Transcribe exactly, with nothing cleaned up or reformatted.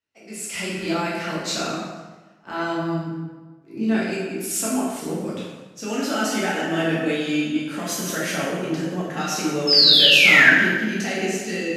This K P I culture, um, you know, it, it's somewhat flawed. So I wanted to ask you about that moment where you, you crossed the threshold into the podcasting world for the first time. Can, can you take us to